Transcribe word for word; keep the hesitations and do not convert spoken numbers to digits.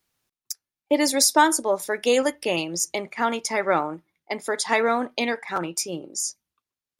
It is responsible for Gaelic games in County Tyrone and for Tyrone inter-county teams.